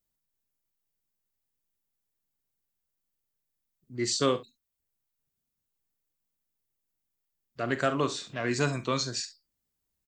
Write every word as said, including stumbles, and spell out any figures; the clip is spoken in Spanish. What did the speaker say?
Listo. Dale, Carlos, me avisas entonces.